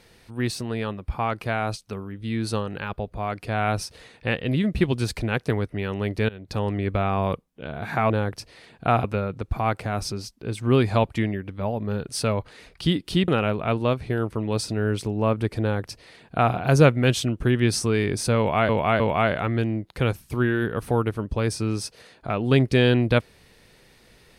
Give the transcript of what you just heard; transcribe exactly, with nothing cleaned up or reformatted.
recently on the podcast, the reviews on Apple Podcasts, and, and even people just connecting with me on LinkedIn and telling me about uh, how Connect, uh, the the podcast has, has really helped you in your development. So keep keeping that. I, I love hearing from listeners. Love to connect. Uh, as I've mentioned previously, so I, I, I I'm in kind of three or four different places. Uh, LinkedIn, definitely.